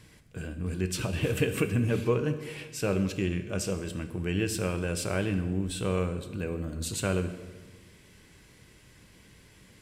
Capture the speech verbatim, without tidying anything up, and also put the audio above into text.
nu er jeg lidt træt af at være på den her båd, ikke? Så er det måske, altså hvis man kunne vælge, så lad os sejle en uge, så laver noget, så sejler vi